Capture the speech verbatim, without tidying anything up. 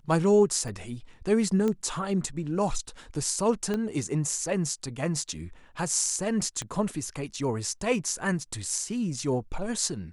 "My lord," said he, "there is no time to be lost. The Sultan is incensed against you, has sent to confiscate your estates and to seize your person."